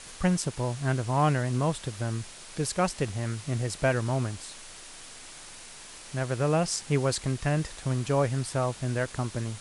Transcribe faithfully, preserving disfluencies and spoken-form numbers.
principle and of honor in most of them disgusted him in his better moments. Nevertheless, he was content to enjoy himself in their company.